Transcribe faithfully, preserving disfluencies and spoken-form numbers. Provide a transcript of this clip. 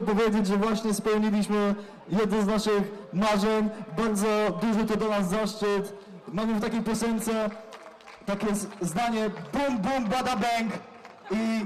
powiedzieć, że właśnie spełniliśmy jedno z naszych marzeń. Bardzo duży to dla nas zaszczyt. Mamy w takiej piosence takie zdanie bum bum bada bang i